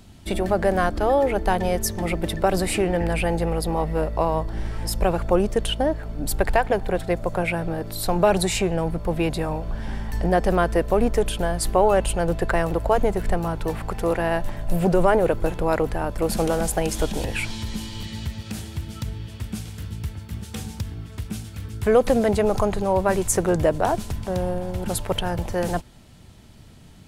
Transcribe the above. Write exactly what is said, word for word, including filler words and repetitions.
Zwrócić uwagę na to, że taniec może być bardzo silnym narzędziem rozmowy o sprawach politycznych. Spektakle, które tutaj pokażemy, są bardzo silną wypowiedzią na tematy polityczne, społeczne, dotykają dokładnie tych tematów, które w budowaniu repertuaru teatru są dla nas najistotniejsze. W lutym będziemy kontynuowali cykl debat, rozpoczęty na